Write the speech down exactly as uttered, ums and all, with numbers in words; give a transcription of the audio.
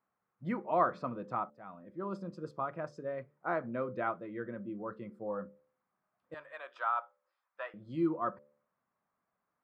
you are some of the top talent. If you're listening to this podcast today, I have no doubt that you're going to be working for in, in a job that you are